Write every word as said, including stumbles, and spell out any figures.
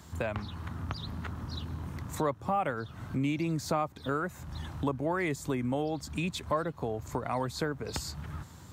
them. For a potter kneading soft earth, laboriously molds each article for our service.